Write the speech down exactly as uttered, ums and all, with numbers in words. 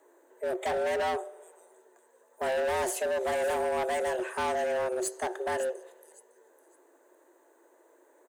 يكمل ويواصل بينه وبين الحاضر والمستقبل